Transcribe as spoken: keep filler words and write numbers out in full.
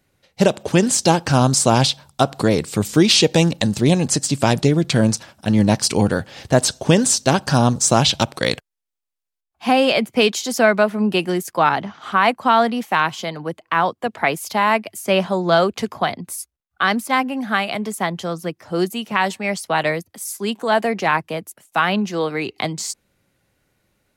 Hit up quince.com slash upgrade for free shipping and three sixty-five day returns on your next order. That's quince.com slash upgrade. Hey, it's Paige DeSorbo from Giggly Squad. High quality fashion without the price tag. Say hello to Quince. I'm snagging high-end essentials like cozy cashmere sweaters, sleek leather jackets, fine jewelry, and